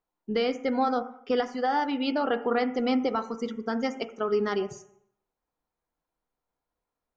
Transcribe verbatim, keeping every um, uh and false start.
De este modo, que la ciudad ha vivido recurrentemente bajo circunstancias extraordinarias.